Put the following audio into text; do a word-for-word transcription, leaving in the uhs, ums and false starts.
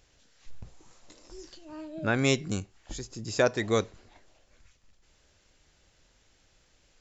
намедни шестидесятый год